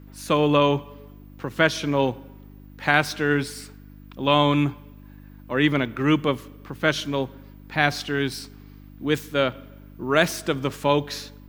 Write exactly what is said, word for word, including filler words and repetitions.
solo, professional pastors, alone, or even a group of professional pastors with the rest of the folks